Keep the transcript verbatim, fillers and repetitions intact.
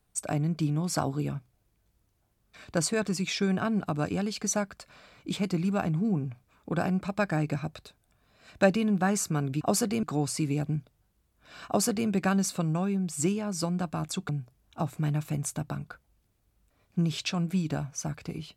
einen Dinosaurier. Das hörte sich schön an, aber ehrlich gesagt, ich hätte lieber ein Huhn oder einen Papagei gehabt. Bei denen weiß man, wie außerdem groß sie werden. Außerdem begann es von neuem sehr sonderbar zu gehen auf meiner Fensterbank. »Nicht schon wieder«, sagte ich.